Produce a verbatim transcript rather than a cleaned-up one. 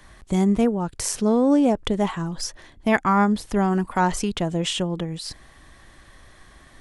Then they walked slowly up to the house, their arms thrown across each other's shoulders.